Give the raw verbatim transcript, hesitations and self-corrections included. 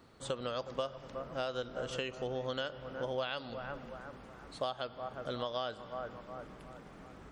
بن عقبة هذا شيخه هنا وهو عمه صاحب المغازي.